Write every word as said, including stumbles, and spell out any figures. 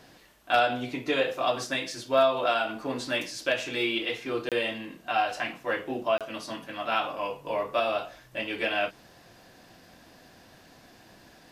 Um, you could do it for other snakes as well, um, corn snakes especially. If you're doing a tank for a ball python or something like that, or, or a boa, then you're going to